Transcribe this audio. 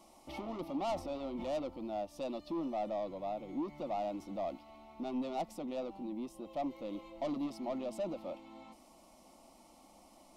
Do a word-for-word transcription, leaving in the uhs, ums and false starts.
Utrolig for meg så er det jo en glede å kunne se naturen hver dag og være ute hver eneste dag. Men det er en ekstra glede å kunne vise det frem til alle de som aldri har sett det før.